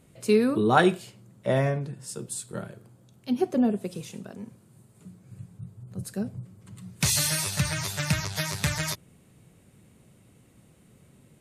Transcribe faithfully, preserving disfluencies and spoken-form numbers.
to like and subscribe. And hit the notification button. Let's go.